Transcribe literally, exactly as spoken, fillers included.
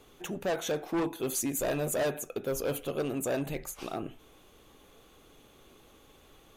Tupac Shakur griff sie seinerseits des Öfteren in seinen Texten an.